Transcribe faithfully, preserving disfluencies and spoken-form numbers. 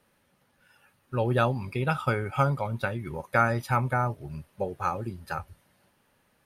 老友唔記得去香港仔漁獲街參加緩步跑練習